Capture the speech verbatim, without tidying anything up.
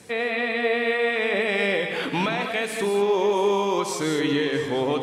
महसूस ये हो